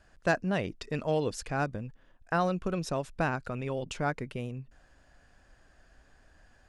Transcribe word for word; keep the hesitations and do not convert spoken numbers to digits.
That night, in Olaf's cabin, Alan put himself back on the old track again.